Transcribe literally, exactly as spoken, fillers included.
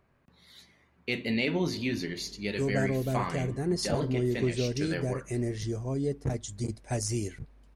It enables users to get a very fine, delicate finish to their work. انرژی‌های تجدیدپذیر